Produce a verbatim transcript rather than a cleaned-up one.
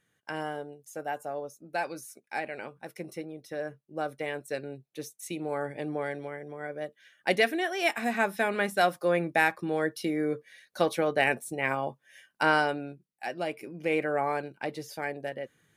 Um, so that's always, that was, I don't know, I've continued to love dance and just see more and more and more and more of it. I definitely have found myself going back more to cultural dance now. Um, like later on, I just find that it,